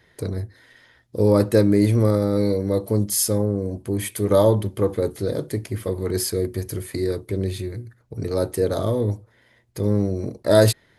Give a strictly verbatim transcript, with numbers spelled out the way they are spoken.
né? Ou até mesmo a- uma condição postural do próprio atleta que favoreceu a hipertrofia apenas de unilateral. Então,